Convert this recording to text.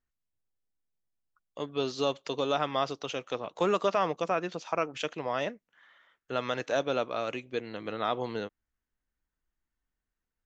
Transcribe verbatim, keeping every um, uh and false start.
بالظبط، كل واحد معاه ستاشر قطعة، كل قطعة من القطعة دي بتتحرك بشكل معين. لما نتقابل ابقى اوريك بن... بنلعبهم.